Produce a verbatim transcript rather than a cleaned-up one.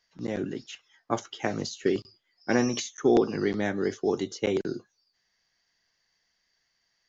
knowledge of chemistry and an extraordinary memory for detail.